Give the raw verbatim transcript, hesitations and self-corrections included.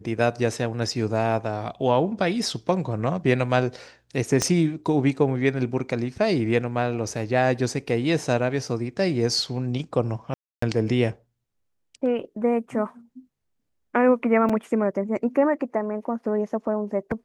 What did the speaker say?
entidad, ya sea una ciudad a- o a un país, supongo, ¿no? Bien o mal, este sí co- ubico muy bien el Burj Khalifa y bien o mal, o sea, ya yo sé que ahí es Arabia Saudita y es un ícono el del día. Sí, de hecho, algo que llama muchísimo la atención. Y créeme que también construir eso fue un reto